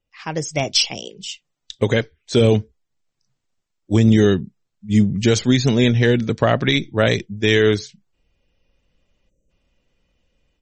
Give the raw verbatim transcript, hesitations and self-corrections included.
how does that change? Okay. So when you're, you just recently inherited the property, right? There's